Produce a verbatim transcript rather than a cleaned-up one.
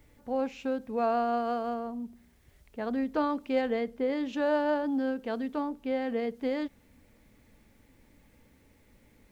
Proche-toi, car du temps qu'elle était jeune, car du temps qu'elle était